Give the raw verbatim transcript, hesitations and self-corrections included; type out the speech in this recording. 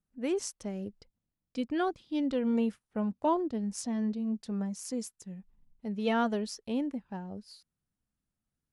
This state did not hinder me from condescending to my sister and the others in the house.